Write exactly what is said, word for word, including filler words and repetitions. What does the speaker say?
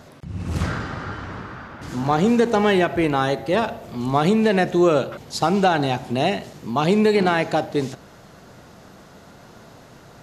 මහින්ද තමයි අපේ නායකයා. මහින්ද නැතුව සන්දානයක් නැහැ. මහින්දගේ නායකත්වයෙන්